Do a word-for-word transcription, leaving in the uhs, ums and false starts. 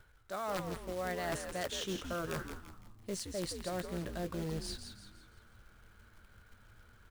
Dar before I'd asked that sheep herder, his face darkened ugliness.